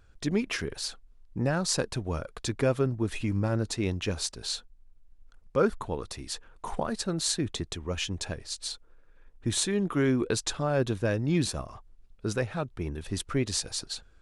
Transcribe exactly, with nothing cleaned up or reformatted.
Demetrius now set to work to govern with humanity and justice, both qualities quite unsuited to Russian tastes, who soon grew as tired of their new Tsar as they had been of his predecessors.